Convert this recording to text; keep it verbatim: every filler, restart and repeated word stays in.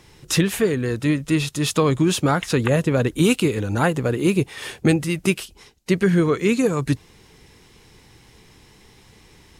tilfælde, det, det, det står i Guds magt, så ja, det var det ikke, eller nej, det var det ikke. Men det, det, det behøver ikke at be-